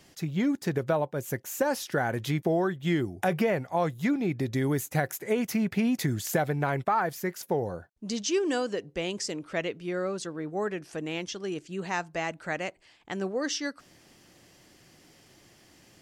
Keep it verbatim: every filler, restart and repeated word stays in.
to you to develop a success strategy for you. Again, all you need to do is text A T P to seven nine five six four. Did you know that banks and credit bureaus are rewarded financially if you have bad credit? And the worse your